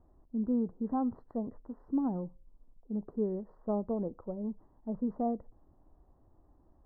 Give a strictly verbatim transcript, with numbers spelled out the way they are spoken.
Indeed, he found strength to smile in a curious, sardonic way as he said,